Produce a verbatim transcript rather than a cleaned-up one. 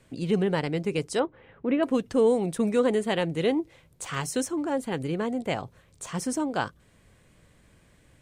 이름을 말하면 되겠죠? 우리가 보통 존경하는 사람들은 자수성가한 사람들이 많은데요. 자수성가.